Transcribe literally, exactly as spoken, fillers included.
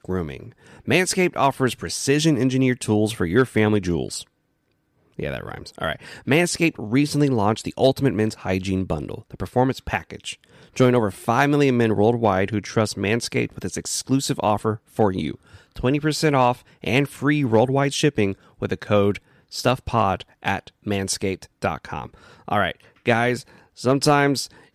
grooming. Manscaped offers precision-engineered tools for your family jewels. Yeah, that rhymes. All right. Manscaped recently launched the Ultimate Men's Hygiene Bundle, the Performance Package. Join over five million men worldwide who trust Manscaped with its exclusive offer for you. twenty percent off and free worldwide shipping with the code StuffPod at manscaped dot com. All right, guys, sometimes